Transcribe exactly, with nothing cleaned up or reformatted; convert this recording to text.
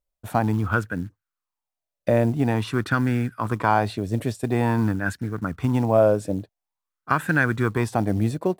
to find a new husband. And, you know, she would tell me all the guys she was interested in and ask me what my opinion was. And often I would do it based on their musical